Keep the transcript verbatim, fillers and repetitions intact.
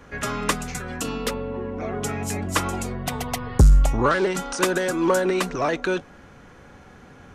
Running to that money like a